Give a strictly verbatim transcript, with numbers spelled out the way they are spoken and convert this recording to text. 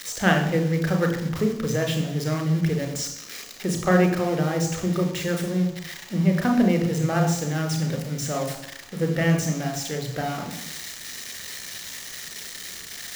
This time he had recovered complete possession of his own impudence. His party-colored eyes twinkled cheerfully, and he accompanied his modest announcement of himself with a dancing master's bow.